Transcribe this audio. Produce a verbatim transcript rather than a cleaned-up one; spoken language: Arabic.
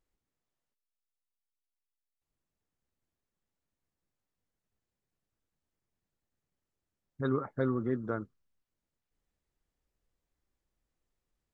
حلو، حلو جدا.